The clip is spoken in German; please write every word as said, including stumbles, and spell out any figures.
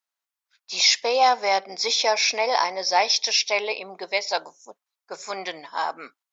Die Späher werden sicher schnell eine seichte Stelle im Gewässer gefunden haben.